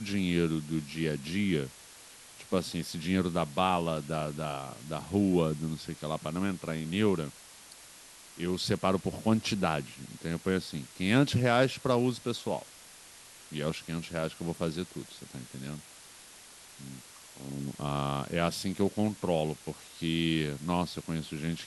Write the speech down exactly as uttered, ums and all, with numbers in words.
dinheiro do dia a dia, tipo assim, esse dinheiro da bala, da, da, da rua, do não sei o que lá, para não entrar em neura, eu separo por quantidade. Então eu ponho assim, quinhentos reais para uso pessoal. E é os quinhentos reais que eu vou fazer tudo, você está entendendo? Então, ah, é assim que eu controlo, porque, nossa, eu conheço gente